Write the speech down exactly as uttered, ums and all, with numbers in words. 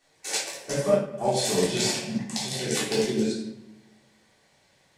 But also, just, just as I this